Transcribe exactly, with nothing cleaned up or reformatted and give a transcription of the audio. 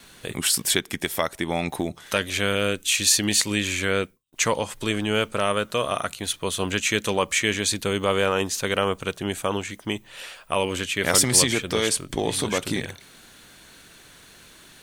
Hej. Už sú všetky tie fakty vonku. Takže či si myslíš, že čo ovplyvňuje práve to a akým spôsobom? Že či je to lepšie, že si to vybavia na Instagrame pred tými fanúšikmi, alebo že či je ja fakt lepšie? Ja si myslím, že to je spôsob, aký...